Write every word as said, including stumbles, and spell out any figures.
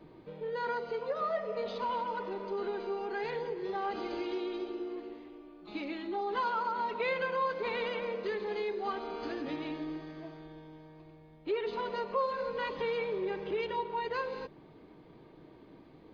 Le rossignol qui chante tout le jour et la nuit, qu'ils n'ont la gaine rosée du joli mois de mai. Ils chantent pour les filles qui n'ont point de